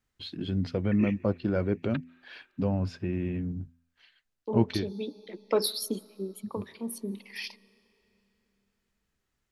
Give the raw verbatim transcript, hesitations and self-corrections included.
Je, je ne savais même pas qu'il avait peint. Donc, c'est... Ok. Ok, oui, y a pas de souci, c'est c'est compréhensible.